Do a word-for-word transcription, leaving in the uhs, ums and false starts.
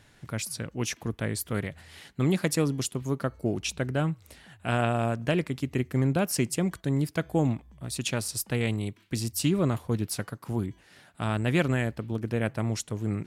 Мне кажется, очень крутая история. Но мне хотелось бы, чтобы вы как коуч тогда э, дали какие-то рекомендации тем, кто не в таком сейчас состоянии позитива находится, как вы. Э, наверное, это благодаря тому, что вы